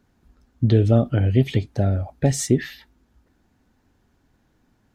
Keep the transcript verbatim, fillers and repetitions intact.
Devant un réflecteur passif,